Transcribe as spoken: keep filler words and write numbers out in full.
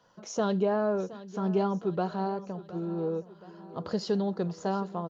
que c'est un gars, heu, c'est un gars un peu baraque, un peu, heu, impressionnant comme ça, enfin